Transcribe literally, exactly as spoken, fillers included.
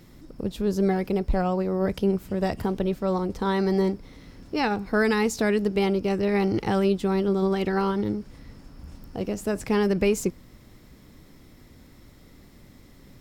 which was American Apparel. We were working for that company for a long time. And then, yeah, her and I started the band together, and Ellie joined a little later on. And I guess that's kind of the basic.